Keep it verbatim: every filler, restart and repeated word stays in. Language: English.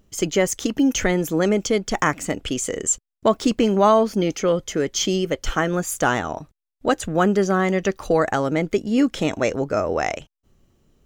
suggests keeping trends limited to accent pieces, while keeping walls neutral to achieve a timeless style. What's one design or decor element that you can't wait will go away?